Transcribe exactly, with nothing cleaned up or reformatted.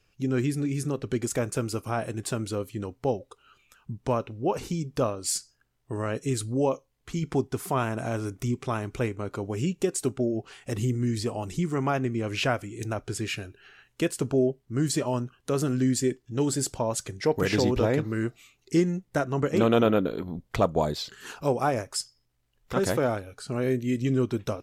You know, he's he's not the biggest guy in terms of height and in terms of, you know, bulk. But what he does, right, is what people define as a deep lying playmaker, where he gets the ball and he moves it on. He reminded me of Xavi in that position. Gets the ball, moves it on, doesn't lose it, knows his pass, can drop Where his shoulder, can move. In that number eight. No, no, no, no, no. Club-wise. Oh, Ajax. Plays okay. for Ajax, right? You, you know the Dutch.